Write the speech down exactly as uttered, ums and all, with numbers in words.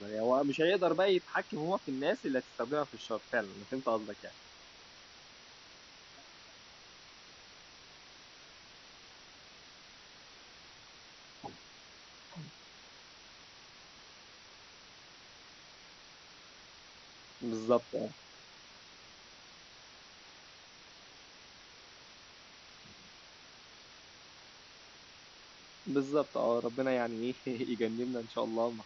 يعني هو مش هيقدر بقى يتحكم هو في الناس اللي هتستخدمها في الشر فعلا. انا فهمت قصدك يعني. بالظبط اه. بالظبط اه. ربنا يعني ايه يجنبنا ان شاء الله